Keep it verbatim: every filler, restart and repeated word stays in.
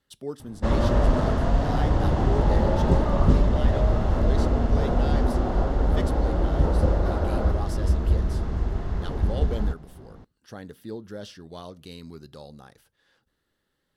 Sportsman's Nation is brought to you by Outdoor Edge, a lineup of releasable blade knives, fixed blade knives, and game processing kits. Now, we've all been there before, trying to field dress your wild game with a dull knife.